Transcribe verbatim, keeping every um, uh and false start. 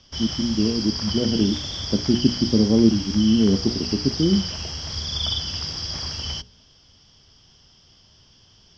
do, do téhle hry, tak jsme si připravovali různý jako prototypy.